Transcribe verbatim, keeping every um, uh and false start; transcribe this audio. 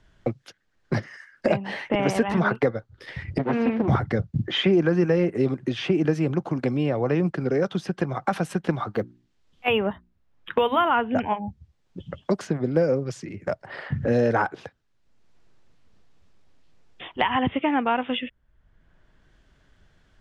كانت يبقى آه، الست رهوي. محجبة. يبقى الست امم. محجبة، الشيء الذي لا ي... الشيء الذي يملكه الجميع ولا يمكن رؤيته، الست المحقفة، الست المحجبة. ايوه، والله لا، العظيم اه. اقسم بالله. اه بس ايه، لا. آه العقل. لا على فكرة انا بعرف اشوف